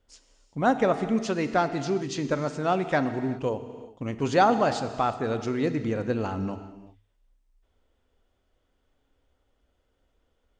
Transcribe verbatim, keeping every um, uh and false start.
come anche la fiducia dei tanti giudici internazionali che hanno voluto con entusiasmo essere parte della giuria di birra dell'anno.